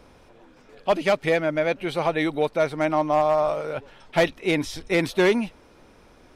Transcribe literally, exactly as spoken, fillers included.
Hadde jeg ikke hatt Per med meg, vet du, så hadde jeg jo gått der som en annen helt ens, enstøing.